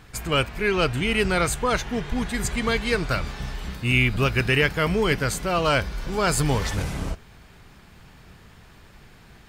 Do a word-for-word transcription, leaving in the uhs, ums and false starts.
открыло двери нараспашку путинским агентам. И благодаря кому это стало возможным.